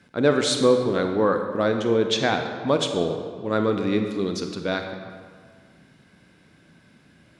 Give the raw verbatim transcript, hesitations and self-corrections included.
I never smoke when I work, but I enjoy a chat much more when I'm under the influence of tobacco.